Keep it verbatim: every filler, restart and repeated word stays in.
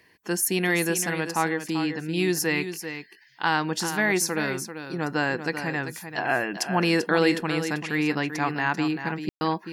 the scenery, the, scenery, the cinematography, the, cinematography, the music, the music um, which is um, very, which sort, is very of, sort of, you know, the, you know, the, the kind of, kind of uh, twentieth, early twentieth century, century, like Downton Abbey kind of feel.